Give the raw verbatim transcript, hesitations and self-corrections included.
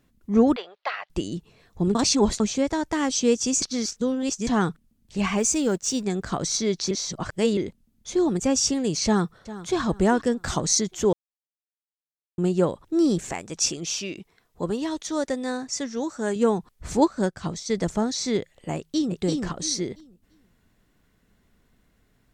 如临大敌。我们发现我从学到大学，即使是读入职场，也还是有技能考试知识可以。所以我们在心理上最好不要跟考试做，我们有逆反的情绪。我们要做的呢，是如何用符合考试的方式来应对考试。